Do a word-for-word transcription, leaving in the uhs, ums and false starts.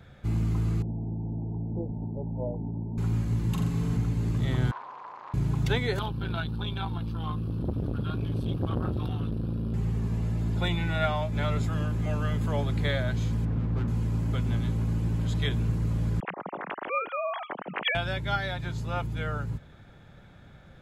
Yeah. I think it helped and I cleaned out my truck. I got new seat covers on. Cleaning it out. Now there's room, more room for all the cash. Putting in it. Just kidding. Yeah, that guy I just left there.